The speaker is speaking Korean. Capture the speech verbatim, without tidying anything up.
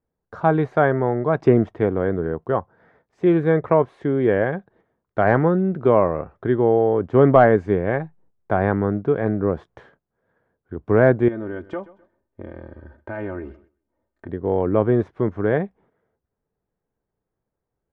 칼리 사이먼과 제임스 테일러의 노래였고요. Seals and Crofts의 Diamond Girl, 그리고 존 바에즈의 Diamond and Rust, 그리고 브래드의 노래였죠. 예, Diary, 그리고 러빈 스푼풀의